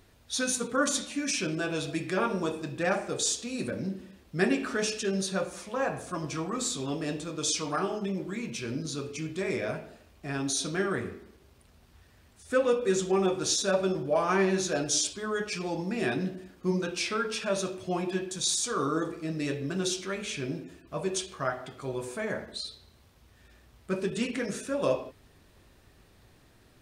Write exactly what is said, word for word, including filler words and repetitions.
Since the persecution that has begun with the death of Stephen, many Christians have fled from Jerusalem into the surrounding regions of Judea and Samaria. Philip is one of the seven wise and spiritual men whom the church has appointed to serve in the administration of its practical affairs. But the deacon Philip